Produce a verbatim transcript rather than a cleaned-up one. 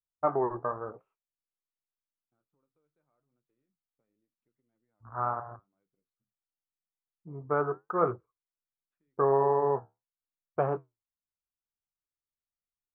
मैं बोलता हूँ। हाँ, बिल्कुल। तो पह